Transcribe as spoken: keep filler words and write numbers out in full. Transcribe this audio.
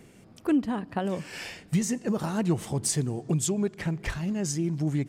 Guten Tag, hallo. Wir sind im Radio, Frau Zinnow, und somit kann keiner sehen, wo wir